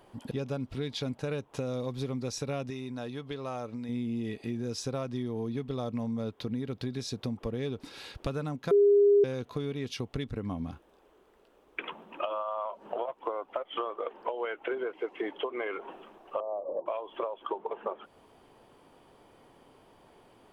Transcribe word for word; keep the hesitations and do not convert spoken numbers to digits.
jedan priličan teret, obzirom da se radi na jubilarni i da se radi o jubilarnom turniru tridesetom po redu, pa da nam kaže koju riječ o pripremama. Ovako, tačno, ovo je trideseti turnir australsko-bosanskog.